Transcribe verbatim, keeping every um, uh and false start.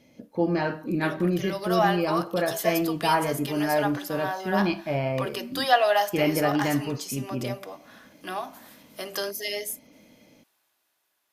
come in alcuni settori ancora c'è in Italia, tipo nella ristorazione, eh, ti rende la vita impossibile. ¿no? Entonces,